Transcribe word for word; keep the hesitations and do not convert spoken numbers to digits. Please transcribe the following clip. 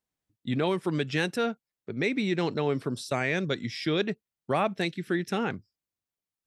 You know him from Magenta, but maybe you don't know him from Cyan, but you should. Rob, thank you for your time.